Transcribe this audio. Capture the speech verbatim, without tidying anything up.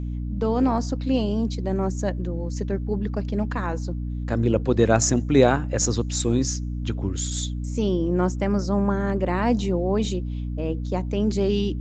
do nosso cliente, da nossa, do setor público aqui no caso. Camila, poderá se ampliar essas opções de cursos? Sim, nós temos uma grade hoje é, que atende aí